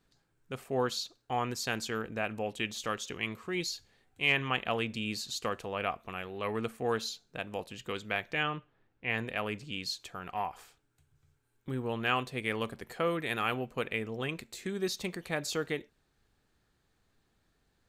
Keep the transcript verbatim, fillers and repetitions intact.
the force on the sensor, that voltage starts to increase and my L E Ds start to light up. When I lower the force, that voltage goes back down and the L E Ds turn off. We will now take a look at the code, and I will put a link to this Tinkercad circuit